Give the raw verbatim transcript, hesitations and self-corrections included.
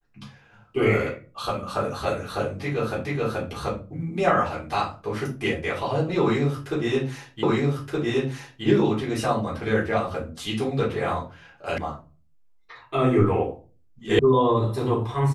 呃，对，很很很很这个很这个很很面儿很大，都是点点，好像没有一个特别有一个特别也有这个像蒙特利尔这样很集中的这样呃嘛，呃，有有一个叫做